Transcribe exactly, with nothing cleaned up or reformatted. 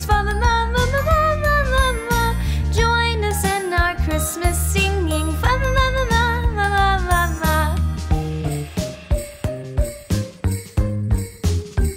Fa la la la la la la la la. Join us in our Christmas singing. Fa la la la la la la la la.